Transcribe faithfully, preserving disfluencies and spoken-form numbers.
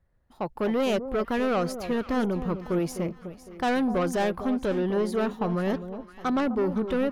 সকলোৱে এক প্ৰকাৰৰ অস্থিৰতা অনুভৱ কৰিছে কাৰণ বজাৰখন তললৈ যোৱাৰ সময়ত আমাৰ বহুতৰে